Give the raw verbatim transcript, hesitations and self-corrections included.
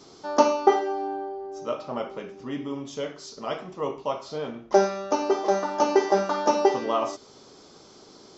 So that time I played three boom chicks, and I can throw plucks in for the last.